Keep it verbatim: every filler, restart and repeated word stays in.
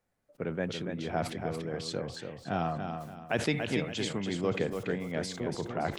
but eventually you have to go there. So um, I think, you know, just when we look at bringing a scope of practice